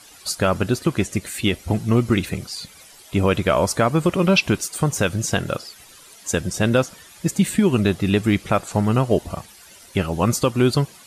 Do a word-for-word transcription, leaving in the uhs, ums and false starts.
Ausgabe des Logistik vier Punkt null Briefings. Die heutige Ausgabe wird unterstützt von Seven Senders. Seven Senders ist die führende Delivery-Plattform in Europa. Ihre One-Stop-Lösung